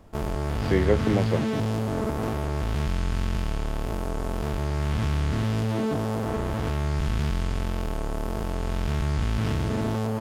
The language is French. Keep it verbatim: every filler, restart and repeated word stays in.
C'est exactement ça.